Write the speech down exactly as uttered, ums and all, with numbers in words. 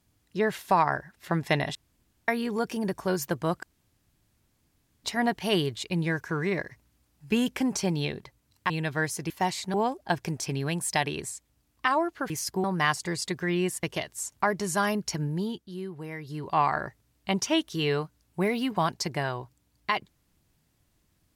You're far from finished. Are you looking to close the book? Turn a page in your career. Be continued at University Professional of Continuing Studies. Our pre-school master's degrees certificates are designed to meet you where you are and take you where you want to go. At